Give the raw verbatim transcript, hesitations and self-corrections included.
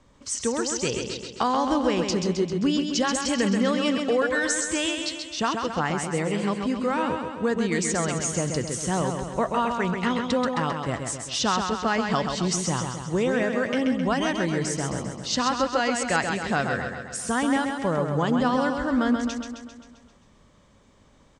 Store stage, all the way to the did we just hit a million orders stage? Shopify is there to help you grow. Whether you're selling scented soap or offering outdoor outfits, Shopify helps you sell. Wherever and whatever you're selling, Shopify's got you covered. Sign up for a one dollar per month